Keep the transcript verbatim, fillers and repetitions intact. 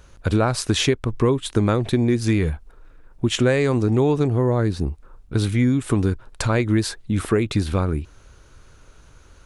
At last the ship approached the mountain Nizia, which lay on the northern horizon, as viewed from the Tigris-Euphrates valley.